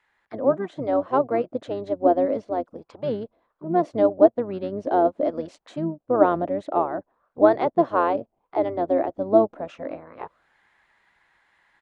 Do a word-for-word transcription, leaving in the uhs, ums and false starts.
In order to know how great the change of weather is likely to be, we must know what the readings of at least two barometers are, one at the high and another at the low pressure area.